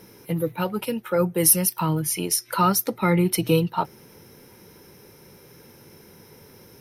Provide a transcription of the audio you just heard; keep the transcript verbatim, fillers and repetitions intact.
and Republican pro-business policies caused the party to gain popularity.